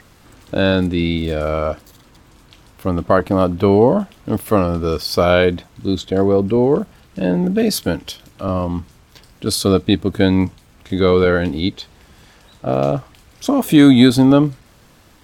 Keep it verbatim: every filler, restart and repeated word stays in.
And the uh, from the parking lot door, in front of the side blue stairwell door, and the basement, um, just so that people can, can go there and eat. Uh, saw a few using them.